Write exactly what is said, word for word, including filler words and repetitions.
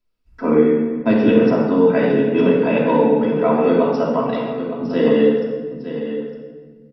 佢喺基本上都係表明係一個永久嘅民生問題，即係